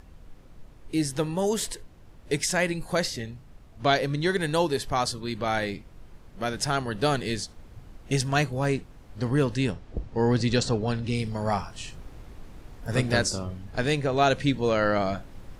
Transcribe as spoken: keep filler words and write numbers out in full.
is the most exciting question. By I mean, you're gonna know this possibly by by the time we're done. Is is Mike White the real deal, or was he just a one game mirage? I think that's. I think a lot of people are uh,